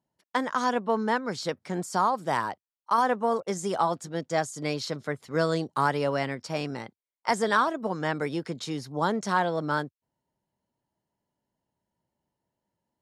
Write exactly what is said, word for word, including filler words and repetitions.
An Audible membership can solve that. Audible is the ultimate destination for thrilling audio entertainment. As an Audible member, you could choose one title a month